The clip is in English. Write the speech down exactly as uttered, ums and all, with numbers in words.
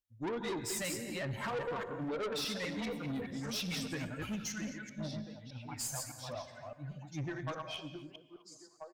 worthy of the saint, and help her from whatever she may be from you. You know, she has been a patriot of myself as well. Do you hear her?